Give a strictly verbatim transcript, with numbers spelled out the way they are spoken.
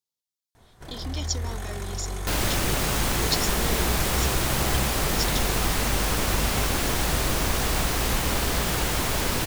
You can get around very easily, which is really easy.